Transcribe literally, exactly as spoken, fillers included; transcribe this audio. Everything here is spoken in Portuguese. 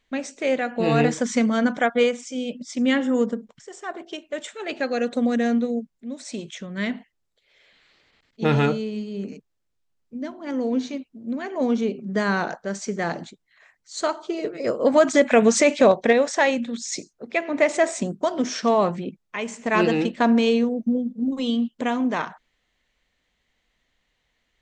uma esteira agora, Uhum. essa semana, para ver se, se me ajuda. Porque você sabe que eu te falei que agora eu tô morando no sítio, né? Aham. E não é longe, não é longe da, da cidade. Só que eu, eu vou dizer para você que, ó, para eu sair do sítio, o que acontece é assim, quando chove, a estrada Uhum. fica meio ru- ruim para andar.